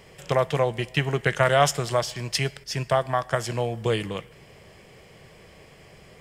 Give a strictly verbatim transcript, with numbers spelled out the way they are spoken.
latura obiectivului pe care astăzi l-a sfințit sintagma Cazinoul Băilor.